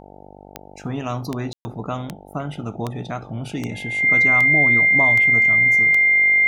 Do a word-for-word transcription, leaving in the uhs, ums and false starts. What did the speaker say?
纯一郎作为久福刚藩士的国学家，同时也是石革家莫永茂氏的长子。